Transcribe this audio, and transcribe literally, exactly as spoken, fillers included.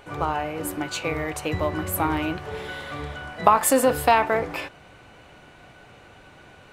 supplies, my chair, table, my sign, boxes of fabric,